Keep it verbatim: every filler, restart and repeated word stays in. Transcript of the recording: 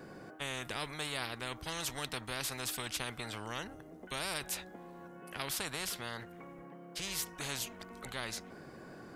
And um, yeah, the opponents weren't the best on this FUT Champions run, but I will say this, man. He's his guys.